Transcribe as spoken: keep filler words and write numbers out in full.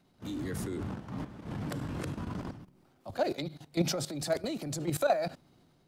eat your food. Okay, in interesting technique. And to be fair,